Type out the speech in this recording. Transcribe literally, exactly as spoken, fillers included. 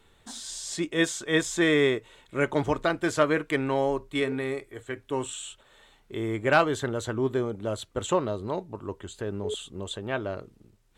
Sí, es, es eh, reconfortante saber que no tiene efectos eh, graves en la salud de las personas, ¿no? Por lo que usted nos, nos señala.